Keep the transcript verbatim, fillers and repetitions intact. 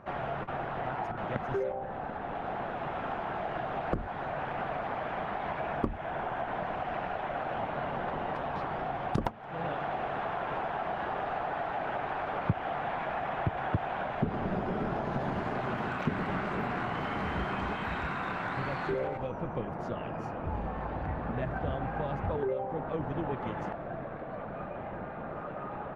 Jetzt ist er. Over for both sides. Left arm fast bowler from over the wicket.